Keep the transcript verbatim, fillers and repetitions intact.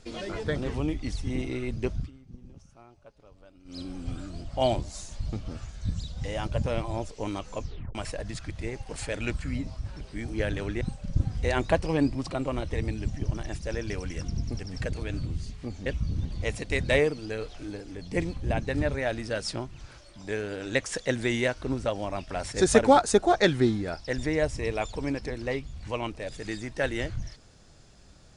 On est venu ici depuis mille neuf cent quatre-vingt-onze. Et en quatre-vingt-onze, on a commencé à discuter pour faire le puits, le puits où il y a l'éolienne. Et en quatre-vingt-douze, quand on a terminé le puits, on a installé l'éolienne depuis quatre-vingt-douze. Et c'était d'ailleurs le, le, le dernier, la dernière réalisation de l'ex-L V I A que nous avons remplacé. C'est quoi, c'est quoi L V I A? L V I A, c'est la communauté laïque volontaire. C'est des Italiens